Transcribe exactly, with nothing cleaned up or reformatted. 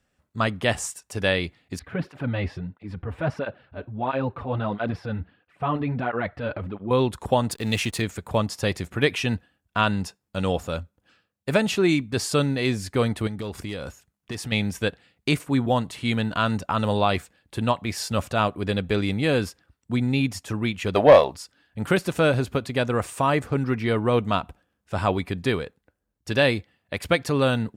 My guest today is Christopher Mason. He's a professor at Weill Cornell Medicine, founding director of the World Quant Initiative for Quantitative Prediction, and an author. Eventually, the sun is going to engulf the Earth. This means that if we want human and animal life to not be snuffed out within a billion years, we need to reach other worlds. And Christopher has put together a five hundred year roadmap for how we could do it. Today, expect to learn